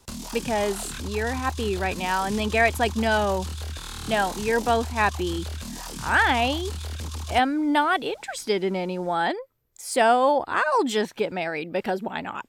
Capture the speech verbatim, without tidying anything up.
because you're happy right now. And then Garrett's like, no, no, you're both happy. I am not interested in anyone, so I'll just get married because why not?